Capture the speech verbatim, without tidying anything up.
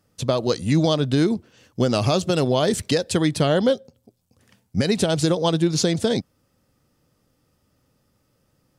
It's about what you want to do. When the husband and wife get to retirement, many times they don't want to do the same thing.